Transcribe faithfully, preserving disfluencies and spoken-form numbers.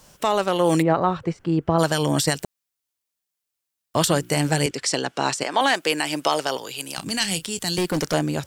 palveluun ja Lahti-ski-palveluun sieltä osoitteen välityksellä pääsee molempiin näihin palveluihin. Ja minä hei kiitän liikuntatoimijohtaja